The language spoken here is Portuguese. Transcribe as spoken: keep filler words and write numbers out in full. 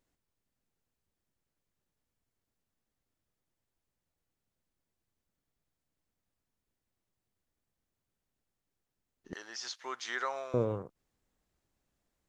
Eles explodiram. Ah.